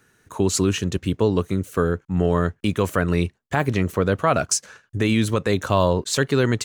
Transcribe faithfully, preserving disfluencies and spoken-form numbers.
cool solution to people looking for more eco-friendly packaging for their products. They use what they call circular material